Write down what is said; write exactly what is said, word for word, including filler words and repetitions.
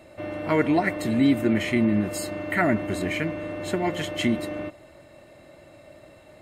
I would like to leave the machine in its current position, so I'll just cheat